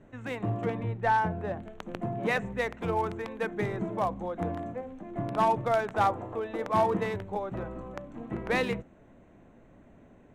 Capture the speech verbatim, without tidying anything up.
in Trinidad. Yes, they're closing the base for good. Now girls have to live how they could. Well, it's